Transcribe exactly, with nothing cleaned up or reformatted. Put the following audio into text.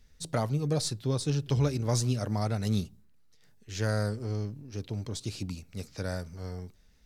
správný obraz situace, že tohle invazní armáda není. Že, že tomu prostě chybí některé